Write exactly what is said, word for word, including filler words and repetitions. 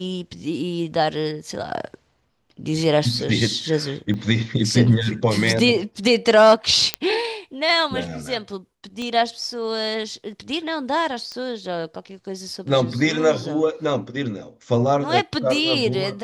e, e dar, sei lá, dizer às E pessoas pedir, Jesus, e pedir, e pedir se- dinheiro para o pedir, metro. pedir trocos. Não, mas por Não, não. exemplo, pedir às pessoas, pedir não, dar às pessoas ó, qualquer coisa sobre Não, pedir na Jesus, ou rua, não, pedir não. Falar, não é a tocar na pedir, é rua.